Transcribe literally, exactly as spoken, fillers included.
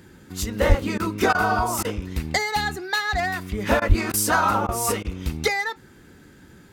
She let you go. Sing. It doesn't matter if you hurt you so. Sing.